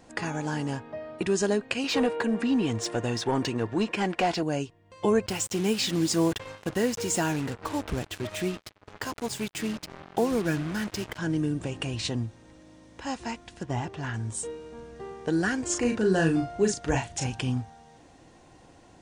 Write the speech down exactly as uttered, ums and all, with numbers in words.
Carolina. It was a location of convenience for those wanting a weekend getaway or a destination resort for those desiring a corporate retreat, couples retreat, or a romantic honeymoon vacation. Perfect for their plans. The landscape alone was breathtaking.